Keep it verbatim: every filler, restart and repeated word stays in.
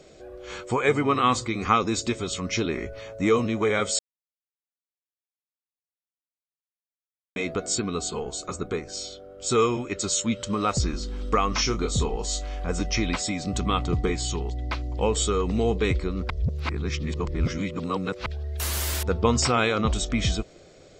For everyone asking how this differs from chili, the only way I've seen made but similar sauce as the base. So it's a sweet molasses, brown sugar sauce as a chili seasoned tomato base sauce. Also more bacon. The bonsai are not a species of